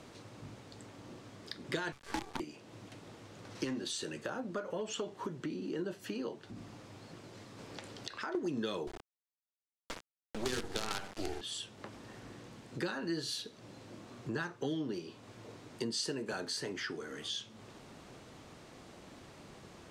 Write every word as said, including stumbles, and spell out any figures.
God could be in the synagogue, but also could be in the field. How do we know where God is? God is not only in synagogue sanctuaries.